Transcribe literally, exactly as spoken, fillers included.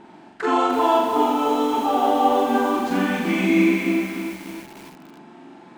Comment pouvons-nous te dire?